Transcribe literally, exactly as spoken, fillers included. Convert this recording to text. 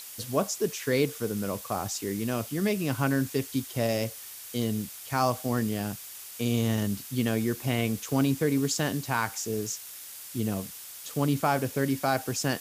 What's the trade for the middle class here? You know, if you're making one hundred fifty K in California and, you know, you're paying twenty, thirty percent in taxes, you know, twenty-five to thirty-five percent